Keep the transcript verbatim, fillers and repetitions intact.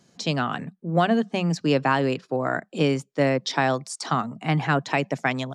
on, one of the things we evaluate for is the child's tongue and how tight the frenulum